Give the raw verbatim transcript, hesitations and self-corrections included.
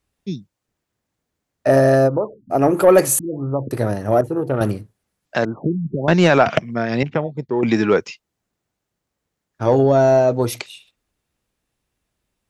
إمم. آآ بُص، أنا ممكن أقول لك السنة بالضبط كمان، هو ألفين وتمانية. ألفين وتمانية لأ، ما يعني أنت ممكن تقول لي دلوقتي. هو بوشكش.